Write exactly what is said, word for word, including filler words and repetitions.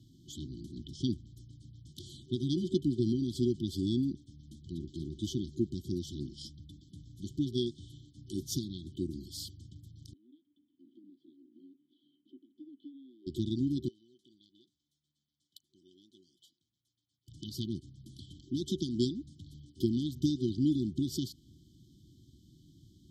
Seguramente sí. Recordemos que Puigdemont ha sido presidente porque lo quiso la CUP hace dos años, después de echar a Artur Mas. Su partido quiere que renueve todo el honorable, pero obviamente lo ha hecho. A saber, lo ha hecho también que más de dos mil empresas